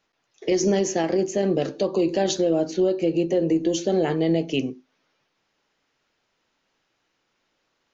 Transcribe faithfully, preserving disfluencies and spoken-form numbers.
Ez naiz harritzen bertoko ikasle batzuek egiten dituzten lanenekin.